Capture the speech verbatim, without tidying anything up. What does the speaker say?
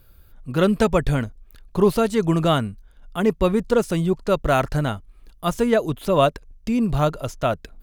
ग्रंथपठण, क्रूसाचे गुणगान आणि पवित्र संयुक्त प्रार्थना असे या उत्सवात तीन भाग असतात.